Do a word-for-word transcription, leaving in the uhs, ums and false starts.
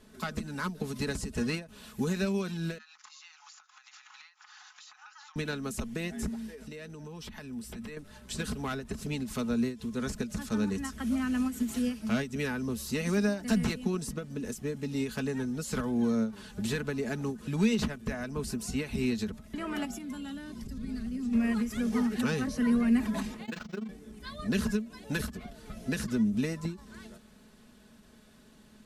قاعدين نعمقوا في الدراسات هذيا، وهذا هو من المصبات، لانه ماهوش حل مستدام. باش نخدموا على تثمين الفضلات ودراسه الفضلات. قادمين على موسم سياحي. قادمين على الموسم السياحي، وهذا قد يكون سبب من الاسباب اللي خلينا نسرعوا بجربه، لانه الواجهه نتاع الموسم السياحي هي جربه. اليوم لابسين ظلالات مكتوبين عليهم دي سلوغون برشا اللي هو نخدم نخدم نخدم نخدم نخدم بلادي